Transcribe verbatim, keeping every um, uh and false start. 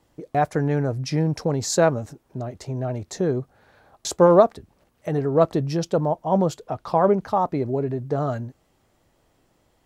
The afternoon of June twenty-seventh, nineteen ninety-two, spur erupted, and it erupted just a, almost a carbon copy of what it had done